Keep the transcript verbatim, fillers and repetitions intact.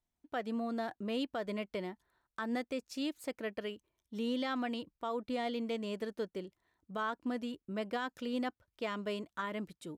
പതിമൂന്ന് മെയ് പതിനെട്ടിന് അന്നത്തെ ചീഫ് സെക്രട്ടറി ലീലാമണി പൗഡ്യാലിന്റെ നേതൃത്വത്തിൽ Bagmati mega clean up campaign ആരംഭിച്ചു.